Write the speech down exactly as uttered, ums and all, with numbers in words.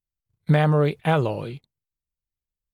memory alloy.